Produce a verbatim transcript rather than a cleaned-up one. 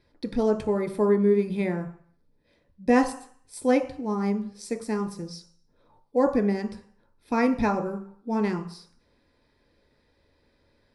depilatory for removing hair. Best slaked lime, six ounces. Orpiment, fine powder, one ounce.